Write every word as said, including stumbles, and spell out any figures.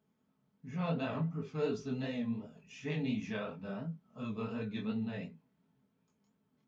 Jardin prefers the name Jenny Jardin over her given name.